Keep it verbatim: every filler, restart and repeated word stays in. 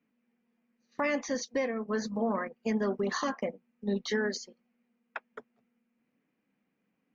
Francis Bitter was born in Weehawken, New Jersey.